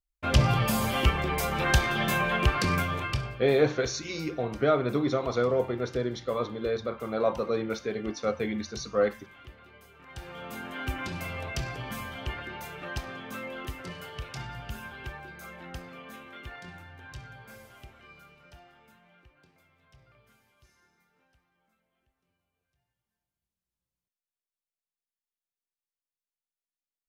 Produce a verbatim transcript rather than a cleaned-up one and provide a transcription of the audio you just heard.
E F S I on peamine tugisammas Euroopa investeerimiskavas, mille eesmärk on elavdada investeeringuid strateegilistesse projekti.